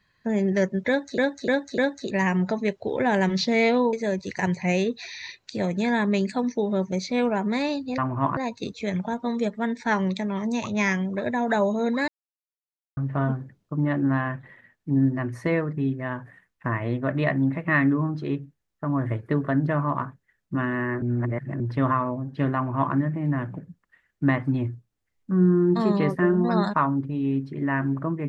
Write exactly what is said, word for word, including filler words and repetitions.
Rồi đợt trước trước trước trước chị làm công việc cũ là làm sale, bây giờ chị cảm thấy kiểu như là mình không phù hợp với sale lắm ấy, thế Xong họ là chị chuyển qua công việc văn phòng cho nó nhẹ nhàng, đỡ đau đầu hơn á. vâng, công nhận là ừ, làm sale thì à, phải gọi điện khách hàng đúng không chị? Xong rồi phải tư vấn cho họ mà, mà để chiều hào chiều lòng họ nữa nên là cũng mệt nhỉ. Ừm, Ờ chị chuyển đúng sang văn rồi. phòng thì chị làm công việc